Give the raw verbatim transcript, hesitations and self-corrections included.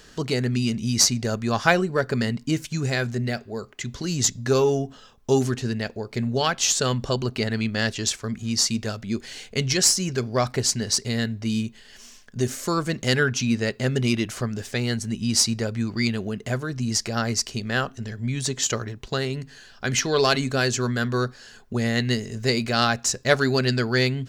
Public Enemy and E C W. I highly recommend, if you have the network, to please go over to the network and watch some Public Enemy matches from E C W and just see the ruckusness and the the fervent energy that emanated from the fans in the E C W arena whenever these guys came out and their music started playing. I'm sure a lot of you guys remember when they got everyone in the ring